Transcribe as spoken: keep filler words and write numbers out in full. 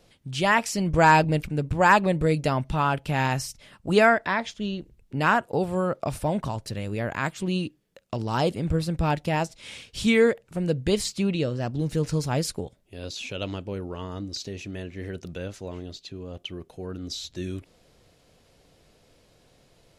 Jackson Bragman from the Bragman Breakdown Podcast. We are actually not over a phone call today. We are actually a live in-person podcast here from the Biff Studios at Bloomfield Hills High School. Yes, shout out my boy Ron, the station manager here at the Biff, allowing us to uh, to record in the stew.